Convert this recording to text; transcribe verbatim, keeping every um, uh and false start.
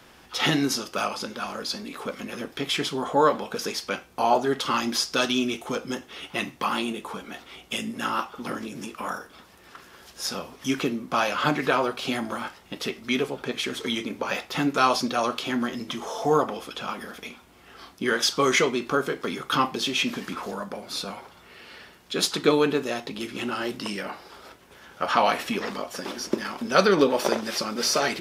tens of thousand dollars in equipment, and their pictures were horrible because they spent all their time studying equipment and buying equipment and not learning the art. So you can buy a one hundred dollar camera and take beautiful pictures, or you can buy a ten thousand dollar camera and do horrible photography. Your exposure will be perfect, but your composition could be horrible. So just to go into that to give you an idea of how I feel about things. Now, another little thing that's on the side